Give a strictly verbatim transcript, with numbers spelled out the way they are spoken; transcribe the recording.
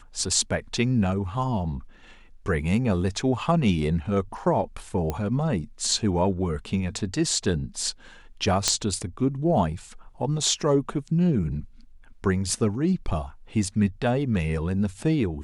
suspecting no harm, bringing a little honey in her crop for her mates who are working at a distance, just as the good wife, on the stroke of noon, brings the reaper his midday meal in the field.